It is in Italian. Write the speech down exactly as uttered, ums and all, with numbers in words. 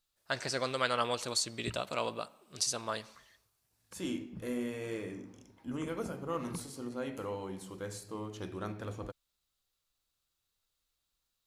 Anche secondo me non ha molte possibilità, però vabbè, non si sa mai. Sì, e l'unica cosa però non so se lo sai, però il suo testo, cioè durante la sua